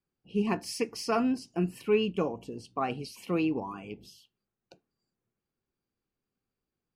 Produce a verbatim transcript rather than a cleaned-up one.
He had six sons and three daughters by his three wives.